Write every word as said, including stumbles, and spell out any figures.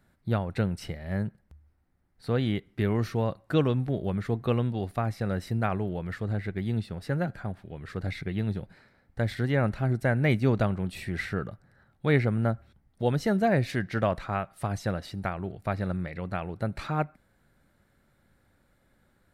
要挣钱。所以比如说哥伦布，我们说哥伦布发现了新大陆，我们说他是个英雄，现在看我们说他是个英雄，但实际上他是在内疚当中去世的。为什么呢？我们现在是知道他发现了新大陆，发现了美洲大陆，但他